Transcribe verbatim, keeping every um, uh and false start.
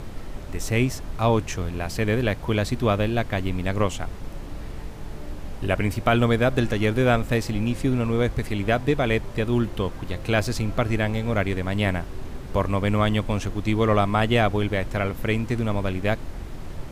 de seis a ocho en la sede de la escuela situada en la calle Milagrosa. La principal novedad del taller de danza es el inicio de una nueva especialidad de ballet de adultos, cuyas clases se impartirán en horario de mañana. Por noveno año consecutivo, Lola Maya vuelve a estar al frente de una modalidad